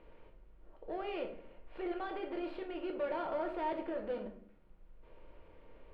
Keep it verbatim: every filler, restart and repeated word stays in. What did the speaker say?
ओए फिल्मा दे दृश्य मिगी बड़ा असहज करदे न।